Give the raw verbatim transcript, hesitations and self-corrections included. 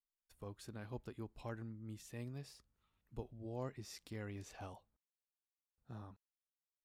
folks, and I hope that you'll pardon me saying this, but war is scary as hell. Um,